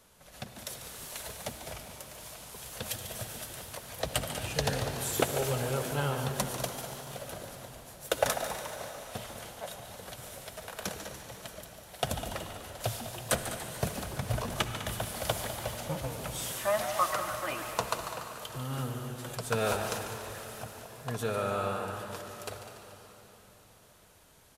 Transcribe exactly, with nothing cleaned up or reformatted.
Let's open it up now. Transfer complete. Ah, there's a, there's a